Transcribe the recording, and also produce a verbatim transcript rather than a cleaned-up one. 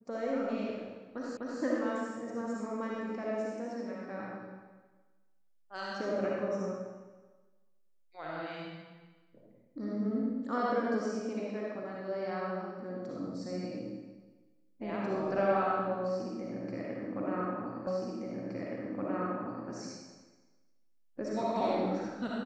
de dinero. Más, es más romántica la situación acá Ah, que otra cosa. bueno, bien. Ujú. O de pronto sí tiene que ver con algo de agua, de pronto, no sé, De en tu agua. trabajo sí tenga que ver algo con agua, sí tenga que ver algo con agua, algo así. Pues ¿Cómo, cómo? porque, uf.